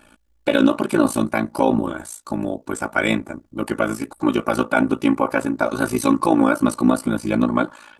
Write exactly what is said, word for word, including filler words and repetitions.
pero no porque no son tan cómodas como pues aparentan. Lo que pasa es que como yo paso tanto tiempo acá sentado, o sea, sí son cómodas, más cómodas que una silla normal,